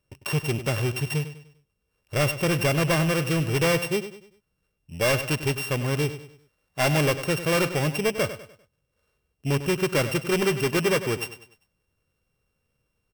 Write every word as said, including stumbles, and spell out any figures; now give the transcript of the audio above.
ଦୁଃଖ ଚିନ୍ତା ହେଉଛି ଯେ ରାସ୍ତାରେ ଯାନବାହନର ଯେଉଁ ଭିଡ଼ ଅଛି, ବସ୍ଟି ଠିକ୍ ସମୟରେ ଆମ ଲକ୍ଷ୍ୟସ୍ଥଳରେ ପହଞ୍ଚିବ ତ? ମୋତେ ଏକ କାର୍ଯ୍ୟକ୍ରମରେ ଯୋଗ ଦେବାକୁ ଅଛି।